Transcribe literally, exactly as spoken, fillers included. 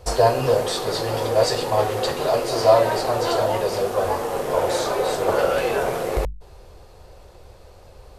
Standard, deswegen lasse ich mal den Titel anzusagen, das kann sich dann jeder selber aussuchen.